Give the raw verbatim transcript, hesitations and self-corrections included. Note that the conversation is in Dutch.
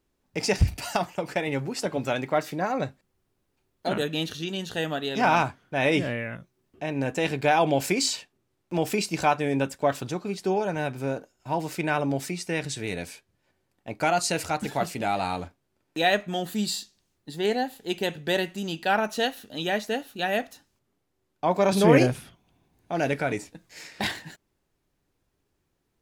Ik zeg, Pablo Carreño Busta komt daar in de kwartfinale. Oh, die heb ik niet eens gezien in het schema. Die ja, nee. Ja, ja. En uh, tegen Gael Monfils. Monfils die gaat nu in dat kwart van Djokovic door. En dan hebben we halve finale Monfils tegen Zverev. En Karatsev gaat de kwartfinale halen. Jij hebt Monfils Zverev. Ik heb Berrettini Karatsev. En jij, Stef? Jij hebt? Alcaraz Norrie? Oh nee, dat kan niet.